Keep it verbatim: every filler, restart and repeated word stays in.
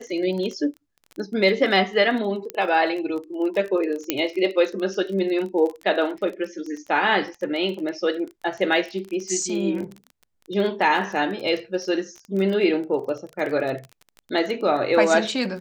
assim, no início, nos primeiros semestres era muito trabalho em grupo, muita coisa, assim. Acho que depois começou a diminuir um pouco, cada um foi para os seus estágios também, começou a ser mais difícil Sim. de juntar, sabe? Aí os professores diminuíram um pouco essa carga horária. Mas igual, eu Faz acho... sentido.